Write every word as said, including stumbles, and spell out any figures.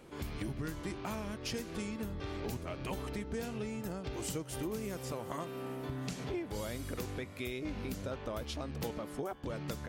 Über die Argentina oder doch die Berliner? Was sagst du jetzt so, ha? Ich war in Gruppe G hinter Deutschland, aber vor Portugal.